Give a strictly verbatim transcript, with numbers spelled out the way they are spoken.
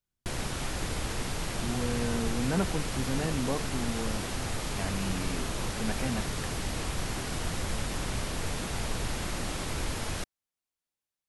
و وإن أنا كنت زمان برضه يعني في مكانك.